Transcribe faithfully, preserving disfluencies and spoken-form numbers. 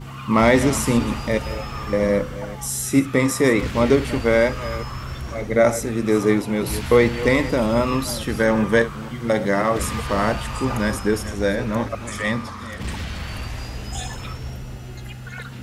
Mas assim, é, é, se pense aí, quando eu tiver, a graça de Deus aí, os meus oitenta anos, tiver um velho legal, simpático, né? Se Deus quiser, não rabugento.